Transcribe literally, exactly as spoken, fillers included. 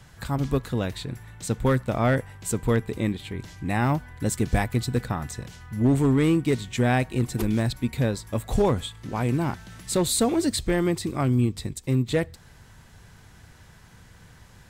Comic book collection. Support the art, support the industry. Now, let's get back into the content. Wolverine gets dragged into the mess because, of course, why not? So someone's experimenting on mutants, inject